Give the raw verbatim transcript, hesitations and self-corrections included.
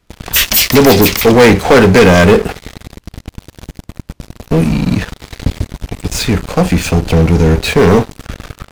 nibbled away quite a bit at it. Oy. You can see a coffee filter under there too.